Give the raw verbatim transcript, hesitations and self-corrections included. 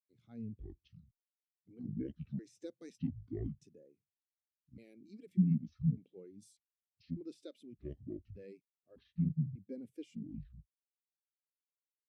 a high impact team. I'm going to walk you through a step-by-step guide today. And even if you have a few employees, some of the steps that we talk about today are still going to be beneficial.